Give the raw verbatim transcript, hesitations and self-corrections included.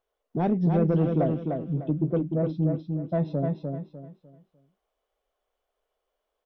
Marriage is whether it like in typical Persian fashion,